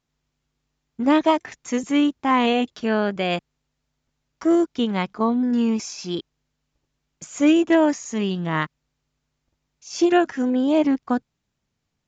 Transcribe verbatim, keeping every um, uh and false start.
長く続いた影響で空気が混入し、水道水が白く見えること